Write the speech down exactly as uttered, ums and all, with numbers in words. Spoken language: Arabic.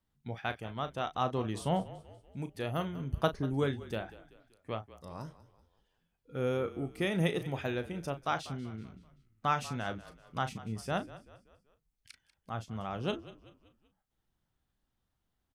محاكمة تاع ادوليسون متهم بقتل الوالد تاعه كوا اه أه وكاين هيئة محلفين تاع اثناش اثناش عبد اثناش انسان اثناش راجل